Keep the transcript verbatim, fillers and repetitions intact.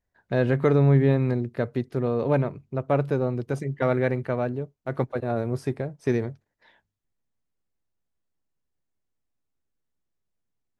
Eh, recuerdo muy bien el capítulo, bueno, la parte donde te hacen cabalgar en caballo, acompañada de música. Sí, dime.